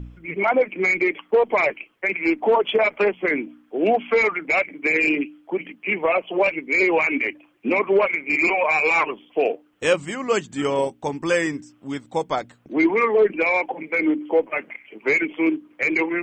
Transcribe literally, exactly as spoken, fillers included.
The management at Copac and the co-chairperson who felt that they could give us what they wanted, not what the law allows for. Have you lodged your complaint with Copac? We will lodge our complaint with Copac very soon, and we